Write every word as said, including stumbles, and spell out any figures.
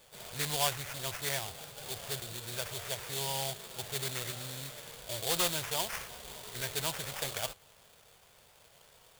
l'hémorragie financière auprès des, des associations, auprès des mairies. On redonne un sens et maintenant c'est tout un cap.